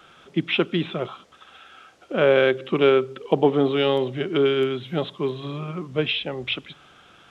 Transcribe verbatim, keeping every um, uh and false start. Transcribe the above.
i przepisach, które obowiązują w związku z wejściem przepisów